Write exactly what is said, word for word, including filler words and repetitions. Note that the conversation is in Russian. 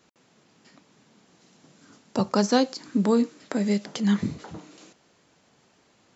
показать бой поветкина